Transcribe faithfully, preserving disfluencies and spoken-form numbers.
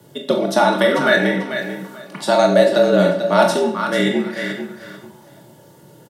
et dokumentaren Retromanden. Så er der en mand, der hedder Martin med den.